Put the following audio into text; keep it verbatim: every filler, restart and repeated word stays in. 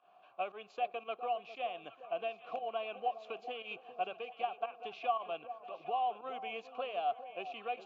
Over in second, Le Grand Chêne, and then Cornet and Watts for Tea, and a big gap back to Charman. But Wild Ruby is clear as she races.